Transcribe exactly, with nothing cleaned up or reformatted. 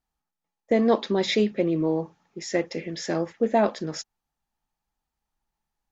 "They're not my sheep anymore," he said to himself without nostalgia.